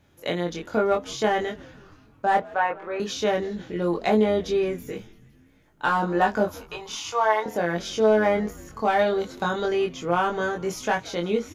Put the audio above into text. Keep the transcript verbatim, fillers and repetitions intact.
energy, corruption, bad vibration, low energies, um, lack of insurance or assurance, quarrel with family, drama, distraction. You